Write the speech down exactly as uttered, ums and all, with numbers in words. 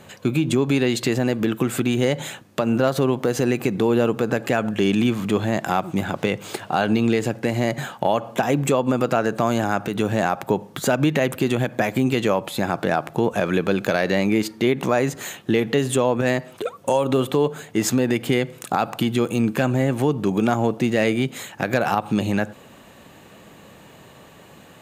क्योंकि जो भी रजिस्ट्रेशन है बिल्कुल फ्री है। पंद्रह सौ रुपये से लेके दो हज़ार रुपये तक के आप डेली जो है आप यहाँ पे अर्निंग ले सकते हैं। और टाइप जॉब मैं बता देता हूँ, यहाँ पे जो है आपको सभी टाइप के जो है पैकिंग के जॉब्स यहाँ पे आपको अवेलेबल कराए जाएंगे। स्टेट वाइज लेटेस्ट जॉब है। और दोस्तों इसमें देखिए आपकी जो इनकम है वो दुगना होती जाएगी अगर आप मेहनत